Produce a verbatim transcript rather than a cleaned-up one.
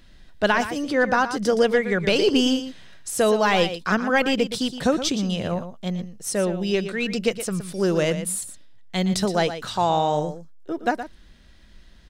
but I think you're about to deliver your baby. So like, I'm ready to keep coaching you. And so we agreed to get some fluids and to like call, oh, that,